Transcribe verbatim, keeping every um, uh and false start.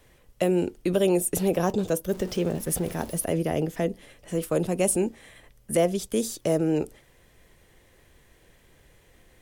Ähm, übrigens ist mir gerade noch das dritte Thema, das ist mir gerade erst wieder eingefallen, das habe ich vorhin vergessen. Sehr wichtig, ähm,